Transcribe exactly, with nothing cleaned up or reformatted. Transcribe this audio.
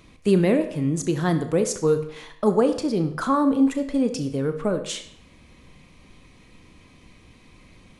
The Americans behind the breastwork awaited in calm intrepidity their approach.